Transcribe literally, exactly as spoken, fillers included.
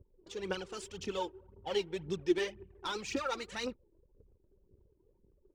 Manifesto ছিল অনেক বিদ্যুৎ দিবে। আই এম শিওর, আমি থ্যাংক